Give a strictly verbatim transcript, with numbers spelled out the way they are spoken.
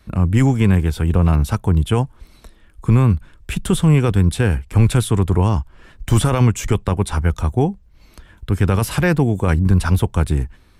미국인에게서 일어난 사건이죠. 그는 피투성이가 된 채 경찰서로 들어와 두 사람을 죽였다고 자백하고 또 게다가 살해 도구가 있는 장소까지